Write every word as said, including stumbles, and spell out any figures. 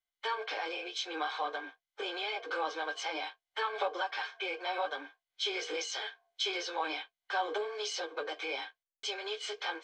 Там королевич мимоходом применяет грозного царя. Там в облаках перед народом, через леса, через море, колдун несет богатыря. Темницы там